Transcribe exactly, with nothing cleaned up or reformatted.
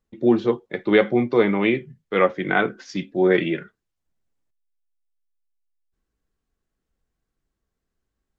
impulso, estuve a punto de no ir, pero al final sí pude ir.